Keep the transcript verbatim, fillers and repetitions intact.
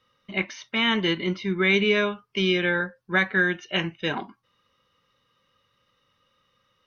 expanded into radio, theater, records, and film.